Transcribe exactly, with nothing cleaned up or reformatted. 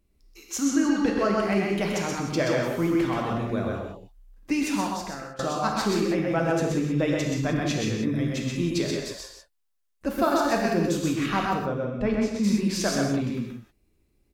It's a little bit like a get-out-of-jail-free card, if you will. These heart scarabs are actually a relatively late invention in ancient Egypt. The first evidence we have of them dates to the seventeenth